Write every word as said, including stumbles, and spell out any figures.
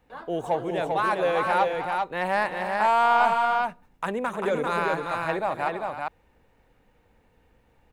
โอ้ขอบคุณอย่างมากเลยครับนะฮะอันนี้มาคนเดียวหรือมากับใครหรือเปล่าครับ